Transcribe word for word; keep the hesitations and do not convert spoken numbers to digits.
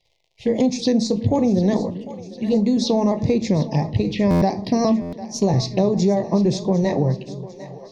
If you're interested in supporting the network, you can do so on our Patreon at patreon dot com slash L G R underscore network.